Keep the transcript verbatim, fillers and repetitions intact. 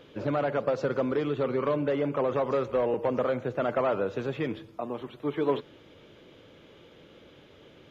Anem ara cap a Cercambril. Jordi Rom, dèiem que les obres del pont de Renfe estan acabades. És així? Amb la substitució dels...